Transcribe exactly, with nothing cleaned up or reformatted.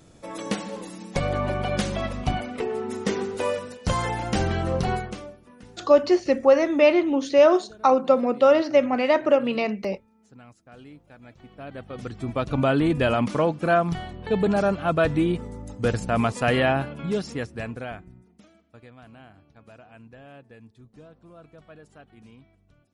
Los coches se pueden ver en museos automotores de manera prominente. Senang sekali karena kita dapat berjumpa kembali dalam program Kebenaran Abadi bersama saya Yosias Dandra. Bagaimana kabar Anda dan juga keluarga pada saat ini?